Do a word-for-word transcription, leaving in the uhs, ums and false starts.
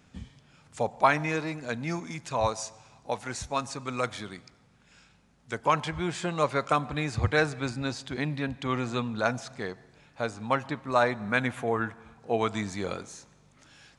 for pioneering a new ethos of responsible luxury. The contribution of your company's hotels business to Indian tourism landscape has multiplied manifold over these years.